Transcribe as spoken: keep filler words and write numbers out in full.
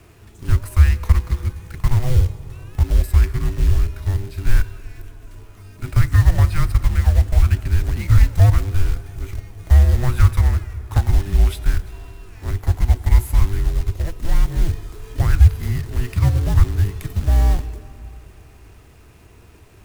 薬剤軽く振ってからの、あのお財布の方へって感じで、で対角が交わっちゃった目がこうできれば意外とあるんで、よいしょ、この交わっちゃったね角度を利用して、はい、角度プラス目がこの公園もこう絵的、もう雪玉もあるんで、雪玉